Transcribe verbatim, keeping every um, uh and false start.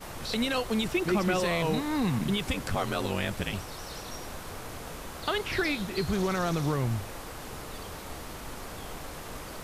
And you know, when you think Makes Carmelo, say, mm. when you think Carmelo Anthony, I'm intrigued if we went around the room.